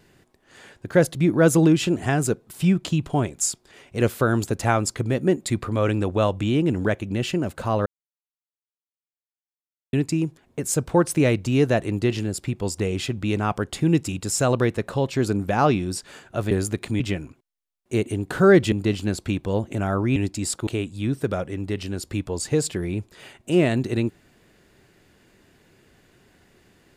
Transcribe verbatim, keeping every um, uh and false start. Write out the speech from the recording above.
The Crested Butte resolution has a few key points. It affirms the town's commitment to promoting the well-being and recognition of Colorado community. It supports the idea that Indigenous Peoples Day should be an opportunity to celebrate the cultures and values of the community. It encourages Indigenous people in our community school to educate youth about Indigenous peoples' history, and it